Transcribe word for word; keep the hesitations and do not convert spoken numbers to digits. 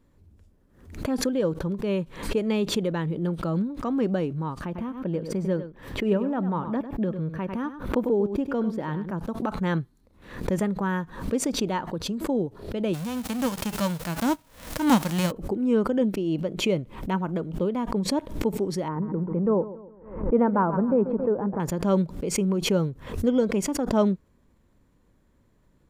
Theo số liệu thống kê, hiện nay trên địa bàn huyện Nông Cống có mười bảy mỏ khai thác vật liệu xây dựng, chủ yếu là mỏ đất được khai thác phục vụ thi công dự án cao tốc Bắc Nam. Thời gian qua, với sự chỉ đạo của chính phủ về đẩy nhanh tiến độ thi công cao tốc, các mỏ vật liệu cũng như các đơn vị vận chuyển đang hoạt động tối đa công suất phục vụ dự án đúng tiến độ. Để đảm bảo vấn đề trật tự an toàn giao thông, vệ sinh môi trường, lực lượng cảnh sát giao thông